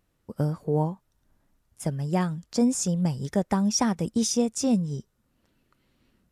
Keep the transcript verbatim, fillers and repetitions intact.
而活，怎么样珍惜每一个当下的一些建议。